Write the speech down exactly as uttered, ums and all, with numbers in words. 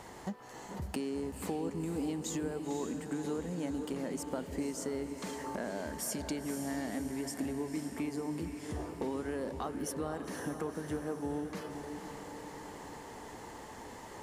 कि four new AIIMS जो है वो इंट्रोड्यूस हो रहे हैं, यानी कि इस बार फिर से सीटें जो हैं एम बी बी एस के लिए वो भी इंक्रीज़ होंगी। और अब इस बार टोटल जो है वो